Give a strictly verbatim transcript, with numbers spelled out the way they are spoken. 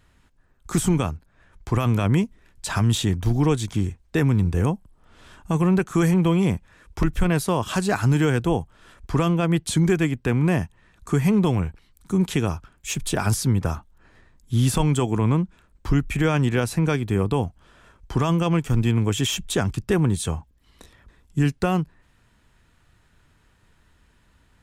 그 순간 불안감이 잠시 누그러지기 때문인데요. 아, 그런데 그 행동이 불편해서 하지 않으려 해도 불안감이 증대되기 때문에 그 행동을 끊기가 쉽지 않습니다. 이성적으로는 불필요한 일이라 생각이 되어도 불안감을 견디는 것이 쉽지 않기 때문이죠. 일단